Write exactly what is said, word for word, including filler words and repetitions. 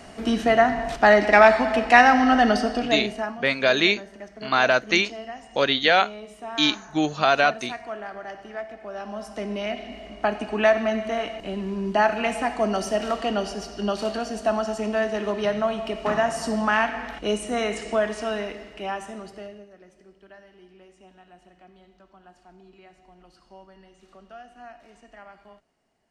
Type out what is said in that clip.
fructífera para el trabajo que cada uno de nosotros realizamos. Bengalí, Marathi, Oriya y Gujarati. Esa colaborativa que podamos tener, particularmente en darles a conocer lo que nos, nosotros estamos haciendo desde el gobierno y que pueda sumar ese esfuerzo de, que hacen ustedes desde la estructura de la iglesia en el acercamiento con las familias, con los jóvenes y con todo esa, ese trabajo.